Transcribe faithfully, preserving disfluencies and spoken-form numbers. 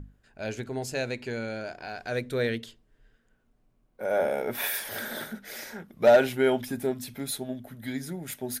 Euh, je vais commencer avec, euh, avec toi, Eric. Euh, Bah, je vais empiéter un petit peu sur mon coup de grisou. Je pense